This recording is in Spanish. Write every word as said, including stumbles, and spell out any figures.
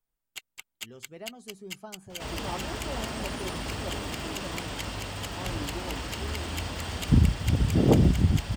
Los veranos de su infancia...